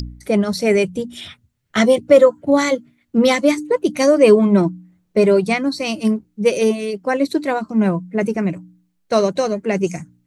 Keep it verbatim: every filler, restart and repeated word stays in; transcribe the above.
que no sé de ti. A ver, pero ¿cuál? Me habías platicado de uno, pero ya no sé en, de, eh, ¿cuál es tu trabajo nuevo? Platícamelo. Todo, todo, plática.